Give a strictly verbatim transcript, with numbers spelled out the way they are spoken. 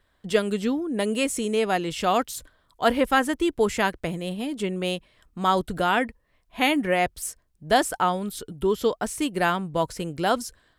जंगजू नंगे सीने वाले शॉर्ट्स और हिफाज़ती पोशाक पहने हैं जिनमें माउथ गार्ड, हैंड रैप्स, दस आउंस (दो सौ अस्सी ग्राम) बॉक्सिंग ग्लव्स